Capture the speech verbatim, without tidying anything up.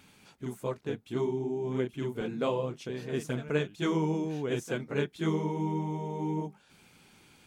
Più forte più e più veloce, e sempre più, e sempre più.